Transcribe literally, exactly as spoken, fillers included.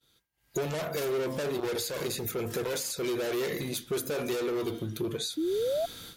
Una Europa diversa y sin fronteras, solidaria y dispuesta al diálogo de culturas.